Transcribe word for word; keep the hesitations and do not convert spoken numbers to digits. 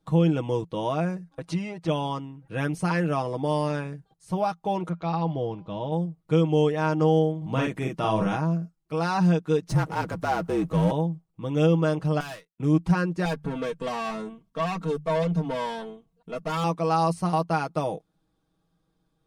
khôi là mù tối chia tròn rèm sai ròn là môi xóa con ca cao mồn cổ cơ môi ano mai cây tàu ra lá hơi cơ chắc akata từ cổ mà ngơ mang khai nụ than chạy của mẹ lòn có cứ tôn thầm mong là tao cả lao sao ta tổ